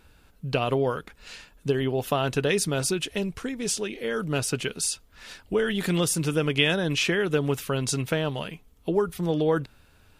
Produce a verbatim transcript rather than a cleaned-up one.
dot org. There you will find today's message and previously aired messages, where you can listen to them again and share them with friends and family. A Word from the Lord